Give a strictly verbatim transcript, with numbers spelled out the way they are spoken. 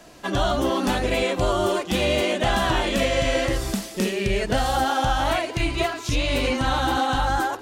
Нову нагріву кидає, кидає.